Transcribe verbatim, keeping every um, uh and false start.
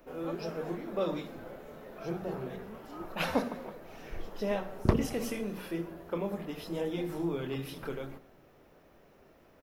Euh, je révolue? Bah oui, je me permets. Pierre, qu'est-ce que c'est une fée? Comment vous le définiriez, vous, les ficologues?